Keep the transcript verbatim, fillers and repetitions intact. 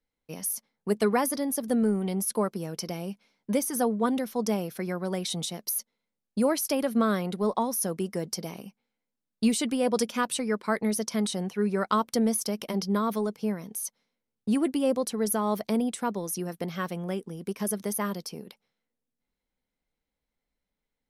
With the residents of the moon in Scorpio today, this is a wonderful day for your relationships. Your state of mind will also be good today. You should be able to capture your partner's attention through your optimistic and novel appearance. You would be able to resolve any troubles you have been having lately because of this attitude.